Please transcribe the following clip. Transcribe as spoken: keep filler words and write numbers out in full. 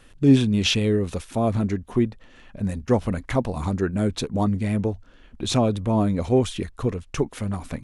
losing your share of the five hundred quid and then dropping a couple of hundred notes at one gamble, besides buying a horse you could have took for nothing.